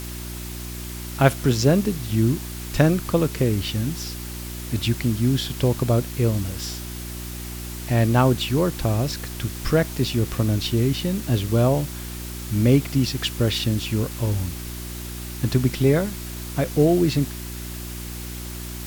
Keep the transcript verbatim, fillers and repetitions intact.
I've presented you ten collocations that you can use to talk about illness. And now it's your task to practice your pronunciation as well, make these expressions your own. And to be clear, I always encourage